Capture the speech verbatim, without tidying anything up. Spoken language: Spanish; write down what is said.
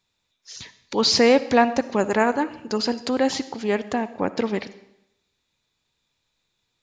Posee planta cuadrada, dos alturas y cubierta a cuatro vertientes.